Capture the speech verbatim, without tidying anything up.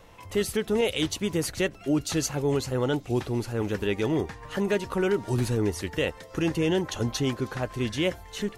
테스트를 통해 에이치피 데스크젯 오칠사공을 사용하는 보통 사용자들의 경우 한 가지 컬러를 모두 사용했을 때 프린트에는 전체 잉크 카트리지의 칠